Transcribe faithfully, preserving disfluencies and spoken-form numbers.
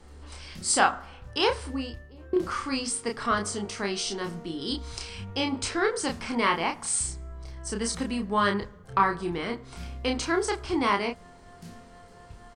So if we increase the concentration of B, in terms of kinetics, so this could be one argument, in terms of kinetics,